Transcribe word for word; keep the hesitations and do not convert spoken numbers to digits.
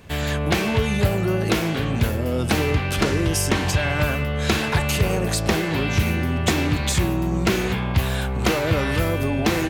We were younger in another place and time. I can't explain what you do to me, but I love the way